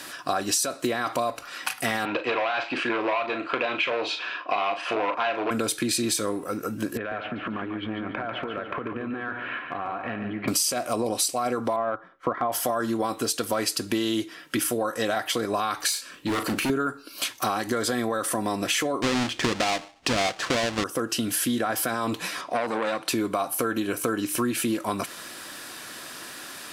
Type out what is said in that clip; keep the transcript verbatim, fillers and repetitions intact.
Uh, you set the app up, and it'll ask you for your login credentials. Uh, for I have a Windows P C, so it asks me for my username and password. I put it in there, uh, and you can set a little slider bar for how far you want this device to be before it actually locks your computer. Uh, it goes anywhere from on the short range to about uh, twelve or thirteen feet, I found, all the way up to about thirty to thirty-three feet on the